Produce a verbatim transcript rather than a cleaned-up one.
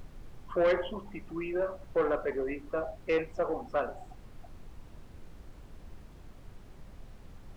fue sustituida por la periodista Elsa González.